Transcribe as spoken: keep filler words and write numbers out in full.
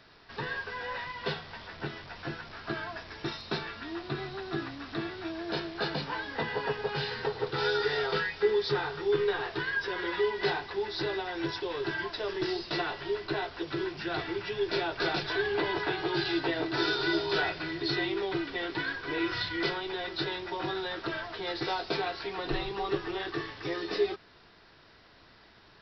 Who not? Tell me who rock, who sell out in the stores. You tell me who flop, who cop the blue drop, who jewels got blocks, who knows they go you down to the blue top. The same old pimp, mates, you know ain't nothing changed but my limp. Can't stop till I see my name on the blimp. Guarantee